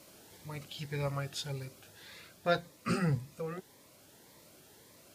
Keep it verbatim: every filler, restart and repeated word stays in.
Might keep it, I might sell it. But